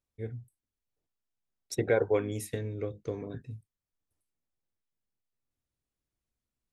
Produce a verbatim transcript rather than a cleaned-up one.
Se carbonicen los tomates.